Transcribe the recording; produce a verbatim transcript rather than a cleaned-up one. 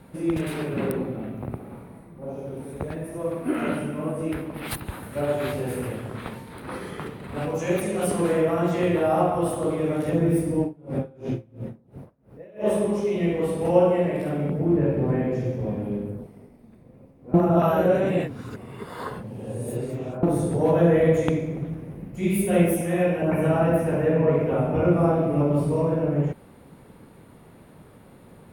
Ваше Пресвященство, sinoci, braći i sestre. Na početcima svoje evanđelja apostol i evanđelist Luka kaže: Evo sluškinje Gospodnje, neka mi bude po reči Tvojoj. Nadalje, uz ove reči, čista i smerna nazaretska devojka, prva i blagoslovena među